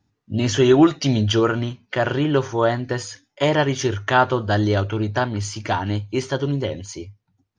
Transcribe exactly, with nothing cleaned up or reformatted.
Nei suoi ultimi giorni Carrillo Fuentes era ricercato dalle autorità messicane e statunitensi.